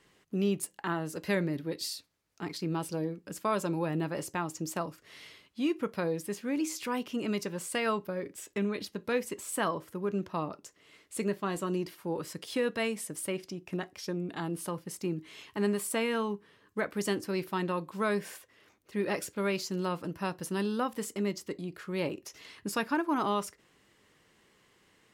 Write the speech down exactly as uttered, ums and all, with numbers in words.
needs as a pyramid, which actually Maslow, as far as I'm aware, never espoused himself. You propose this really striking image of a sailboat in which the boat itself, the wooden part, signifies our need for a secure base of safety, connection and self-esteem. And then the sail represents where we find our growth through exploration, love and purpose. And I love this image that you create. And so I kind of want to ask,